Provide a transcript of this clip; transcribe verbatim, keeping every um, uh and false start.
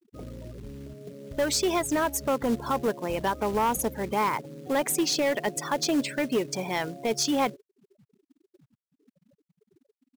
Though she has not spoken publicly about the loss of her dad, Lexi shared a touching tribute to him that she had